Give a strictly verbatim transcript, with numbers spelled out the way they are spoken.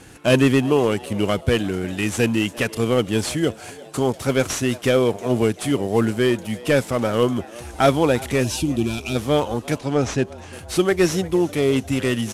Un événement qui nous rappelle les années quatre-vingts bien sûr, quand traverser Cahors en voiture relevait du Capharnaüm avant la création de la A vingt en quatre-vingt-sept. Ce magazine donc a été réalisé